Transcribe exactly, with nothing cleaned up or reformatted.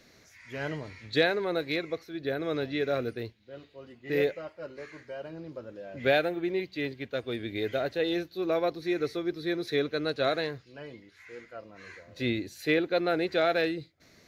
ਜੈਨ ਮਨ ਜੈਨ ਮਨ ਗੇਅਰ ਬਕਸ ਵੀ ਜੈਨ ਮਨ ਜੀ ਇਹਦਾ ਹਲੇ ਤਾਈਂ ਬਿਲਕੁਲ ਜੀ ਗੇਅਰ ਤੱਕ ਹਲੇ ਕੋਈ ਬੈਰਿੰਗ ਨਹੀਂ ਬਦਲਿਆ ਬੈਰਿੰਗ ਵੀ ਨਹੀਂ ਚੇਂਜ ਕੀਤਾ ਕੋਈ ਵੀ ਗੇਅਰ ਦਾ ਅੱਛਾ ਇਸ ਤੋਂ ਇਲਾਵਾ ਤੁਸੀਂ ਇਹ ਦੱਸੋ ਵੀ ਤੁਸੀਂ ਇਹਨੂੰ ਸੇਲ ਕਰਨਾ ਚਾਹ ਰਹੇ ਆ ਨਹੀਂ ਜੀ ਸੇਲ ਕਰਨਾ ਨਹੀਂ ਚਾਹ ਜੀ ਸੇਲ ਕਰਨਾ ਨਹੀਂ ਚਾਹ ਰਿਹਾ ਜੀ